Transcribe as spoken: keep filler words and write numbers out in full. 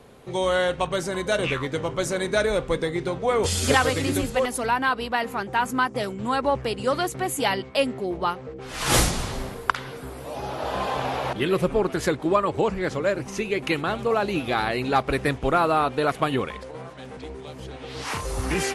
Pongo el papel sanitario, te quito el papel sanitario, después te quito el huevo. Grave crisis venezolana aviva el fantasma de un nuevo periodo especial en Cuba. Y en los deportes, el cubano Jorge Soler sigue quemando la liga en la pretemporada de las mayores.